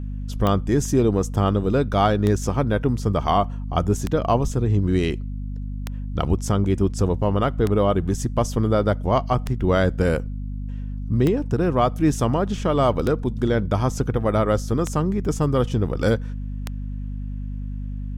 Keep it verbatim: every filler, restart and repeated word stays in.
ප්‍රාන්තයේ සියලුම ස්ථානවල ගායනය සහ නැටුම් සඳහා අද සිට අවසර හිමි වේ. නමුත් සංගීත උත්සව පමණක් පෙබරවාරි විසිපස් වනදා දක්වා අත්හිටුවා ඇත. මේ අතර රාත්‍රී සමාජ ශාලාවල පුද්ගලයන් දහසකට වඩා රැස්වන සංගීත සංදර්ශනවල